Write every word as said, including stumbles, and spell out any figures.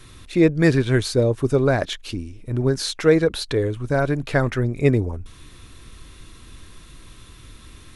She admitted herself with a latch key and went straight upstairs without encountering anyone.